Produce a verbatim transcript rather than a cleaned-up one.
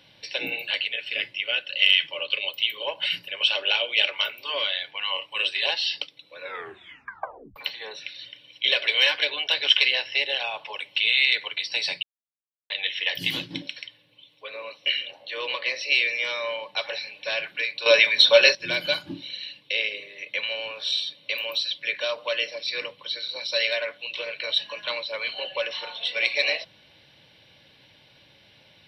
Están aquí en el Finactivat eh, por otro motivo. Tenemos a Blau y Armando. Eh, bueno, buenos días. Bueno, buenos días. Y la primera pregunta que os quería hacer era ¿por qué, por qué estáis aquí en el Finactivat? Bueno, yo, Mackenzie, he venido a presentar el proyecto de audiovisuales de LACA. Eh, hemos, hemos explicado cuáles han sido los procesos hasta llegar al punto en el que nos encontramos ahora mismo, cuáles fueron sus orígenes.